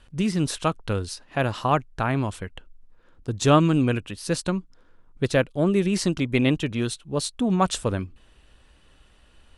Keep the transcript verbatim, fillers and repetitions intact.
These instructors had a hard time of it. The German military system, which had only recently been introduced, was too much for them.